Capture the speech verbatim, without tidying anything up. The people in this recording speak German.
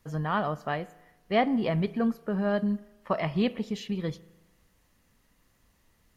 Personalausweis werden die Ermittlungsbehörden vor erhebliche Schwierigkeiten